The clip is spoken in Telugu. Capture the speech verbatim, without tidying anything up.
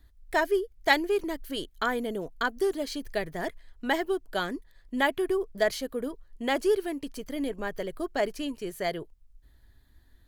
కవి తన్వీర్ నఖ్వీ ఆయనను అబ్దుర్ రషీద్ కర్దార్, మెహబూబ్ ఖాన్, నటుడు, దర్శకుడు నజీర్ వంటి చిత్ర నిర్మాతలకు పరిచయం చేశారు.